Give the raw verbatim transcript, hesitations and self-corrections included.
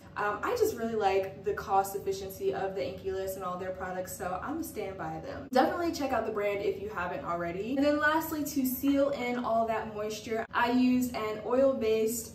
Um, I just really like the cost efficiency of the INKEY List and all their products, so I'm a stand by them. Definitely check out the brand if you haven't already. And then lastly, to seal in all that moisture, I use an oil-based